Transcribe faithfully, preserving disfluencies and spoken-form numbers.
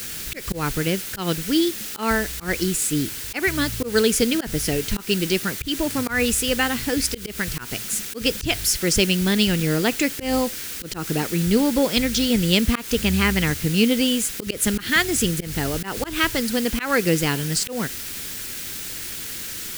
cooperative called We Are R E C. Every month we'll release a new episode talking to different people from R E C about a host of different topics. We'll get tips for saving money on your electric bill. We'll talk about renewable energy and the impact it can have in our communities. We'll get some behind the scenes info about what happens when the power goes out in a storm.